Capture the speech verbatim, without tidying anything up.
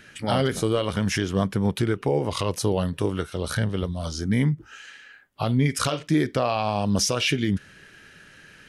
א', תודה לכם שהזמנתם אותי לפה, ואחר צהריים טוב לכם ולמאזינים. אני התחלתי את המסע שלי